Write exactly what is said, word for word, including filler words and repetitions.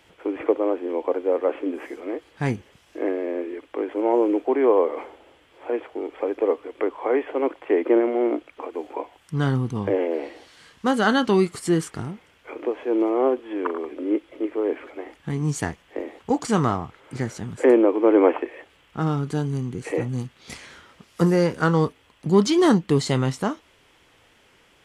それで仕方なしに別れたらしいんですけどね、はい、えー、やっぱりその後残りは催促されたらやっぱり返さなくちゃいけないものかどうか。なるほど、えー、まずあなたおいくつですか？私はななじゅうにくらいですかね。はい、にさい、えー、奥様はいらっしゃいますか？えー、亡くなりまして。ああ、残念でしたね、えー、で、あのご次男っておっしゃいました？